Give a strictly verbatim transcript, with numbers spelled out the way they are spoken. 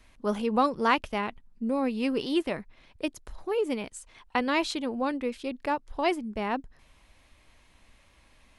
Well, he won't like that, nor you either. It's poisonous, and I shouldn't wonder if you'd got poisoned, Bab.